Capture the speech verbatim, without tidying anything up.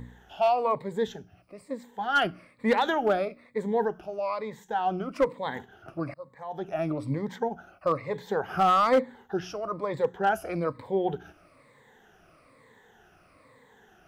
hollow position. This is fine. The other way is more of a Pilates-style neutral plank, where her pelvic angle is neutral, her hips are high, her shoulder blades are pressed, and they're pulled